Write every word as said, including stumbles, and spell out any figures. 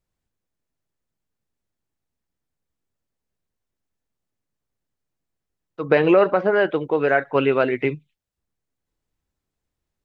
तो बेंगलोर पसंद है तुमको, विराट कोहली वाली टीम?